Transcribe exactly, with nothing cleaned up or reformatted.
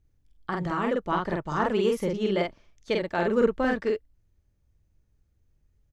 அந்த ஆளு பாக்குற பார்வையே சரியில்லை. எனக்கு அருவருப்பா இருக்கு.